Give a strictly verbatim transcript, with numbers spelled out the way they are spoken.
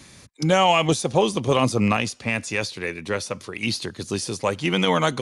No, I was supposed to put on some nice pants yesterday to dress up for Easter because Lisa's like, even though we're not